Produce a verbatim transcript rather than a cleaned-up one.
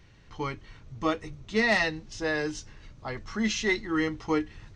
put, but again says, I appreciate your input.